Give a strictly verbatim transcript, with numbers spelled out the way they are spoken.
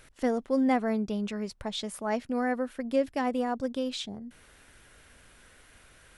Philip will never endanger his precious life, nor ever forgive Guy the obligation.